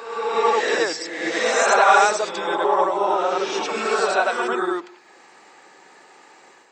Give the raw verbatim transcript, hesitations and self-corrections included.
kids. The kids that I was up to, the quote-unquote unofficial heroes of that friend group,